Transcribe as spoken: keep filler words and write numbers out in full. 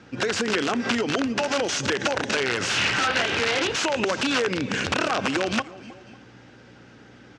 En el amplio mundo de los deportes. Solo aquí en Radio